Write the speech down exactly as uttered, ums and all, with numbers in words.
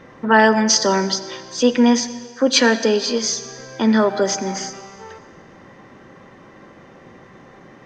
violent storms, sickness, food shortages, and hopelessness.